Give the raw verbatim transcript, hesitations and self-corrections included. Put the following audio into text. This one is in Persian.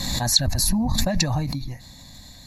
مصرف سوخت و جاهای دیگه.